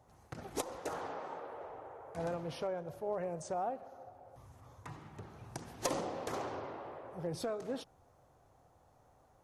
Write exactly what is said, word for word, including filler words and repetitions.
And then I'm going to show you on the forehand side. Okay, so this